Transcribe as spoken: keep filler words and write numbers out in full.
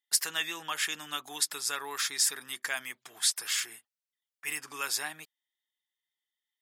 остановил машину на густо заросшей сорняками пустоши. Перед глазами